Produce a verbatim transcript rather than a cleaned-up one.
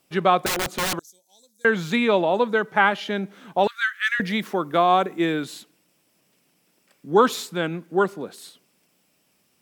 about that whatsoever. So all of their zeal, all of their passion, all of their energy for God is worse than worthless.